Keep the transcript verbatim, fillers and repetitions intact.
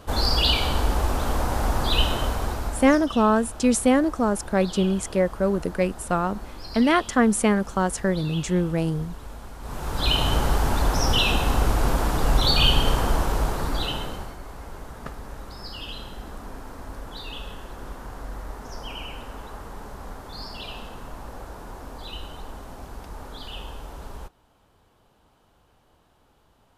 Santa Claus, dear Santa Claus, cried Jimmy Scarecrow with a great sob, and that time Santa Claus heard him and drew rein.